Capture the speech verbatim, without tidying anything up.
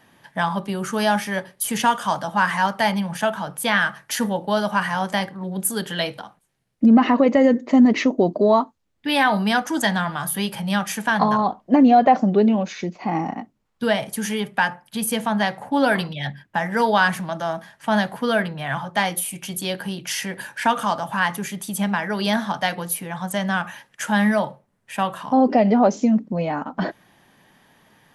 然后比如说要是去烧烤的话，还要带那种烧烤架；吃火锅的话，还要带炉子之类的。你们还会在这在那吃火锅？对呀，我们要住在那儿嘛，所以肯定要吃饭的。哦，那你要带很多那种食材。对，就是把这些放在 cooler 里面，把肉啊什么的放在 cooler 里面，然后带去直接可以吃。烧烤的话，就是提前把肉腌好带过去，然后在那儿穿肉烧烤。哦，感觉好幸福呀。